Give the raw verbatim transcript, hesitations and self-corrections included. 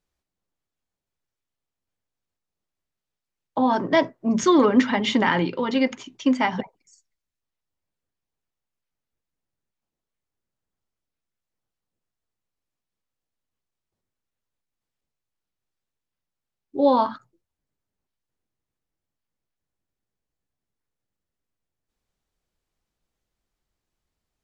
哦，那你坐轮船去哪里？我这个听听起来很哇，